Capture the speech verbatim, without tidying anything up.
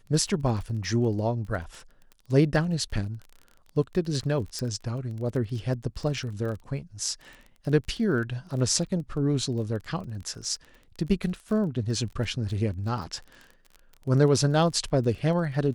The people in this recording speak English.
Mister Boffin drew a long breath, laid down his pen, looked at his notes as doubting whether he had the pleasure of their acquaintance, and appeared, on a second perusal of their countenances, to be confirmed in his impression that he had not, when there was announced by the hammer-headed